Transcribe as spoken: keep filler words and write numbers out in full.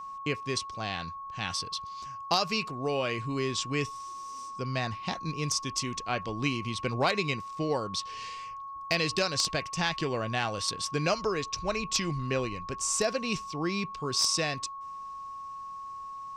if this plan passes. Avik Roy, who is with the Manhattan Institute, I believe, he's been writing in Forbes and has done a spectacular analysis. The number is twenty-two million, but seventy-three percent